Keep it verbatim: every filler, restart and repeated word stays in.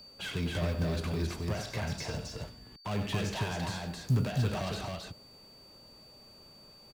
diagnosed with, with breast cancer. I've just, I've just had, had the better part of